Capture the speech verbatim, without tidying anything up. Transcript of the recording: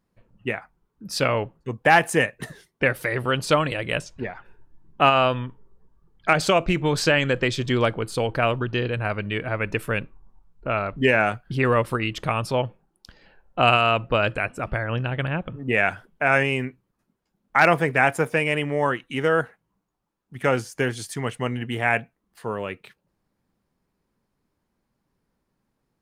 Yeah. So that's it. They're favoring Sony, I guess. Yeah. Um, I saw people saying that they should do like what Soul Calibur did and have a new, have a different, uh, yeah, hero for each console. Uh, but that's apparently not going to happen. Yeah. I mean, I don't think that's a thing anymore either, because there's just too much money to be had for like